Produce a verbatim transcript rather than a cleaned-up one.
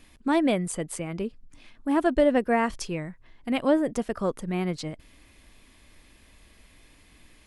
"My men," said Sandy. "We have a bit of a graft here, and it wasn't difficult to manage it."